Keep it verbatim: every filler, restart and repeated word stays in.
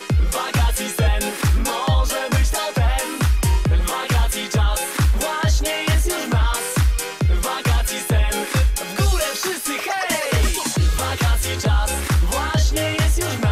Wakacji sen, może być to ten. Wakacji czas, właśnie jest już w nas. Wakacji sen, w górę wszyscy hej! Wakacji czas, właśnie jest już w nas.